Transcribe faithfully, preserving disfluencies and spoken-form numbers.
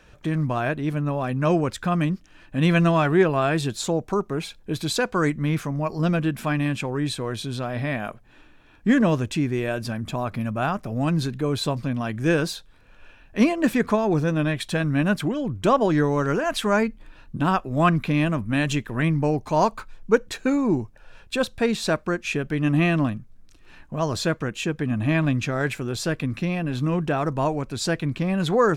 in by it, even though I know what's coming, and even though I realize its sole purpose is to separate me from what limited financial resources I have. You know the T V ads I'm talking about, the ones that go something like this. And if you call within the next ten minutes, we'll double your order. That's right. Not one can of magic rainbow caulk, but two. Just pay separate shipping and handling. Well, the separate shipping and handling charge for the second can is no doubt about what the second can is worth.